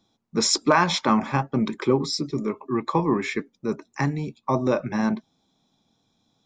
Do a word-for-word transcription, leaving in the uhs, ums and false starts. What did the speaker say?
The splashdown happened closer to the recovery ship than any other manned